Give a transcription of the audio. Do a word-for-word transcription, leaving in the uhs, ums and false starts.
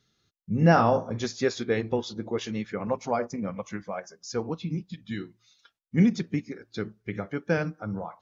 Now, just yesterday, I posted the question, if you are not writing, you're not revising. So what you need to do, you need to pick, to pick up your pen and write.